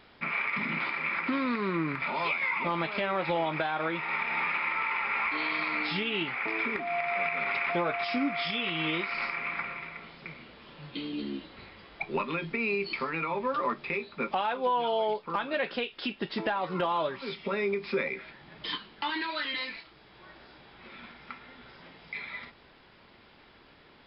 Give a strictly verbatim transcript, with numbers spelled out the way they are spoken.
Hmm. Oh, my camera's low on battery. G. There are two G's. What'll it be? Turn it over or take the... I will... I'm going to keep the two thousand dollars. Is playing it safe. I know what it is.